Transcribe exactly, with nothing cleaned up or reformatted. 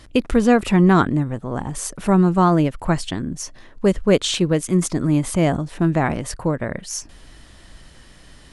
It preserved her not, nevertheless, from a volley of questions, with which she was instantly assailed from various quarters.